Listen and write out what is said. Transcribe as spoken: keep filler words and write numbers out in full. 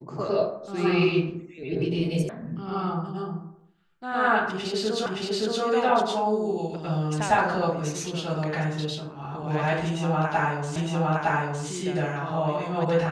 课，所以有一点点。嗯嗯。那平时周平时周一到周五，嗯，下课回宿舍都干些什么？我还挺喜欢打游戏，挺喜欢打游戏的。然后因为我会弹